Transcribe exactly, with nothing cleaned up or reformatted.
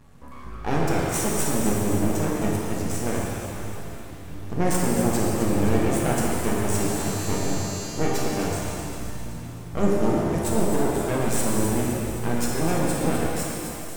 and at six hundred millimeter is pretty slow. The most important thing here is that it's been received completely, which it does. Overall, it's all built very solidly, and the lens works.